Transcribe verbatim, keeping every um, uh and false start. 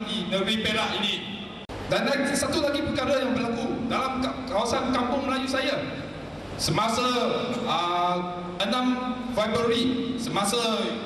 di negeri Perak ini. Dan satu lagi perkara yang berlaku dalam kawasan kampung Melayu saya semasa uh, enam Februari, semasa